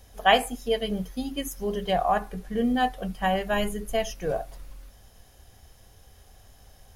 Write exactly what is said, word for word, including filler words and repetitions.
Dreißigjährigen Krieges wurde der Ort geplündert und teilweise zerstört.